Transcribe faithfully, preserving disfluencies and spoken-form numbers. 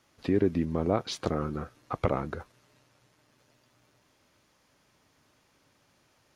Nel quartiere di Malá Strana a Praga.